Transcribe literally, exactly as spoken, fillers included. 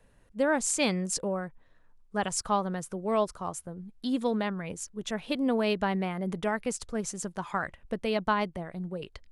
There are sins, or let us call them as the world calls them, evil memories, which are hidden away by man in the darkest places of the heart, but they abide there and wait.